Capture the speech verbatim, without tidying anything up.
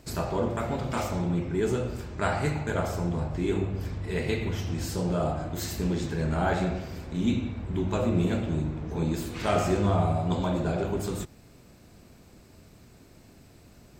licitatório para a contratação de uma empresa para a recuperação do aterro, é, reconstituição da, do sistema de drenagem e do pavimento, e com isso trazendo a normalidade à condição de